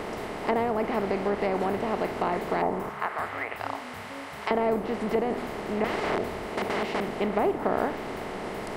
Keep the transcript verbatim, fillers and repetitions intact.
And I don't like to have a big birthday. I wanted to have like five friends at Margaritaville. And I just didn't know if I should invite her